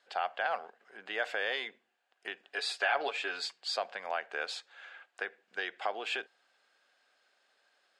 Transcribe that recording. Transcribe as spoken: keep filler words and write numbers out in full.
top down. The F A A, it establishes something like this. They they publish it.